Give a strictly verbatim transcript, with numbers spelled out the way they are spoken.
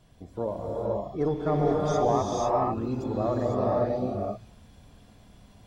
It'll come over swaps and weeds without hanging.